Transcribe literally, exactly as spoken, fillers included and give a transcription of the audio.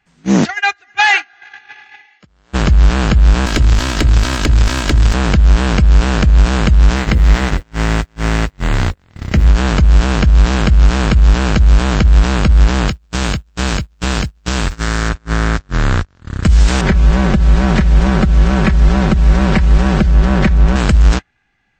Turn up the bass.